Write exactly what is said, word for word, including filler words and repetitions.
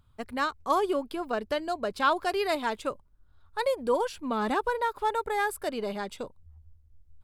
બાળકના અયોગ્ય વર્તનનો બચાવ કરી રહ્યા છો અને દોષ મારા પર નાખવાનો પ્રયાસ કરી રહ્યા છો.